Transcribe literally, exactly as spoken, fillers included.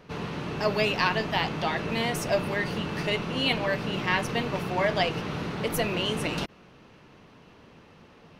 a way out of that darkness of where he could be and where he has been before, like, it's amazing.